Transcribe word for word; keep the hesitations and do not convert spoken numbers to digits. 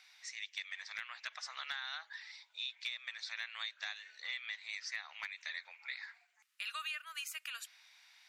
Es decir, que en Venezuela no está pasando nada y que en Venezuela no hay tal emergencia humanitaria compleja. El gobierno dice que los